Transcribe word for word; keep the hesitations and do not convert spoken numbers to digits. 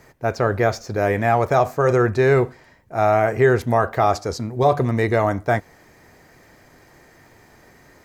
That's our guest today. And now, without further ado, uh, here's Mark Costes. And welcome, amigo, and thank